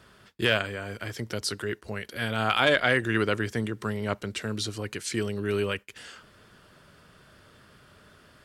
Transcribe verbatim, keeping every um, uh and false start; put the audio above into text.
Yeah, yeah, I think that's a great point. And uh, I, I agree with everything you're bringing up in terms of like it feeling really like